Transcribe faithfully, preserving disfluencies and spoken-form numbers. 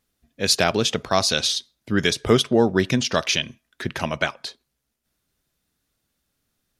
established a process through this post-war reconstruction could come about.